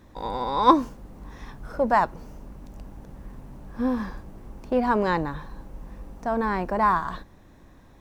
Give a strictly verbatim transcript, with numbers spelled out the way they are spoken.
อ๋อคือแบบที่ทำงานนะเจ้านายก็ด่า